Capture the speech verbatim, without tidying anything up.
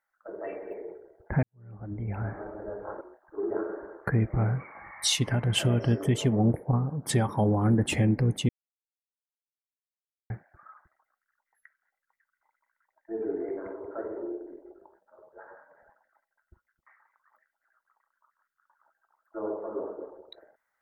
泰国人很厉害，可以把其他的所有的这些文化，只要好玩的全都进。